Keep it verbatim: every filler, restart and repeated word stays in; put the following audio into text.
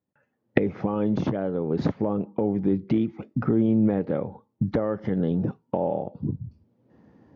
A fine shadow was flung over the deep green meadow, darkening all.